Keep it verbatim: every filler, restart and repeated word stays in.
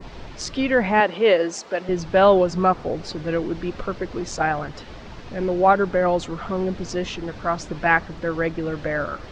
Skeeter had his, but his bell was muffled so that it would be perfectly silent, and the water barrels were hung in position across the back of their regular bearer.